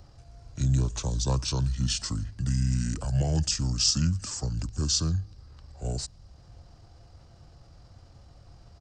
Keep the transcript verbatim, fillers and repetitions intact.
in your transaction history, the amount you received from the person, or